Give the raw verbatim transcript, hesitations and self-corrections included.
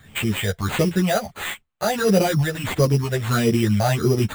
K-ship, or something else. I know that I really struggled with anxiety in my early